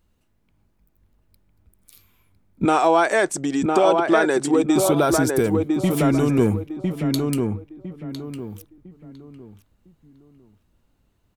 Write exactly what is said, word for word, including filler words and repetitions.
Na our earth be the third planet wey dey solar system. If you no know, if you no know, if you no know, if you no know.